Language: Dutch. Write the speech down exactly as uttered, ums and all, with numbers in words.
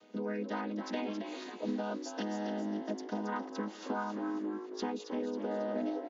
door daar in de twee. Omdat uh, het karakter van zij speelde